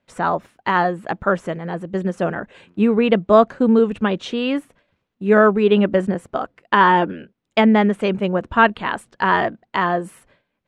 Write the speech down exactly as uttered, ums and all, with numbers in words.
yourself as a person and as a business owner. You read a book, Who Moved My Cheese? You're reading a business book. Um, and then the same thing with podcast. Uh, as